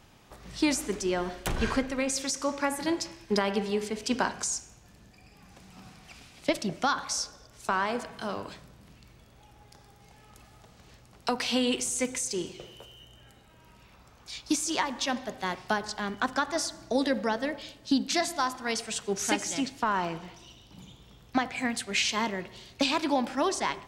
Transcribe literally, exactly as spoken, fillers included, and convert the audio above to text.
Here's the deal. You quit the race for school president, and I give you fifty bucks. Fifty bucks? Five oh. Okay, sixty. You see, I'd jump at that, but um, I've got this older brother. He just lost the race for school president. sixty-five. My parents were shattered. They had to go on Prozac.